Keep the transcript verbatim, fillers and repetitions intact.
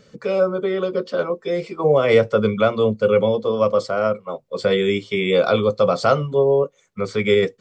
Nunca me pegué la cachada, nunca dije como, ay, ya está temblando, un terremoto va a pasar, no. O sea, yo dije, algo está pasando, no sé qué